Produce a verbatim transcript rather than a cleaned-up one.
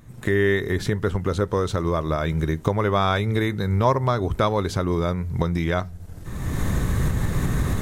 que eh, siempre es un placer poder saludarla, Ingrid. ¿Cómo le va, Ingrid? Norma, Gustavo le saludan. Buen día.